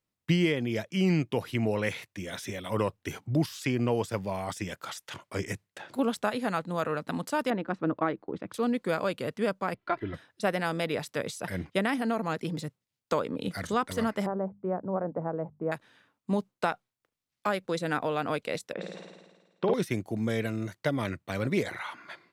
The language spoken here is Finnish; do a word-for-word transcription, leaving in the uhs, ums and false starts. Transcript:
pieniä intohimolehtiä siellä odotti bussiin nousevaa asiakasta. Ai että. Kuulostaa ihanalta nuoruudelta, mutta sä oot Jani kasvanut aikuiseksi. Sulla on nykyään oikea työpaikka. Kyllä. Sä et enää ole mediassa töissä. En. Ja näinhän normaalit ihmiset toimii. Lapsena tehdään lehtiä, nuoren tehdään lehtiä, mutta aikuisena ollaan oikeissa töissä. Toisin kuin meidän tämän päivän vieraamme.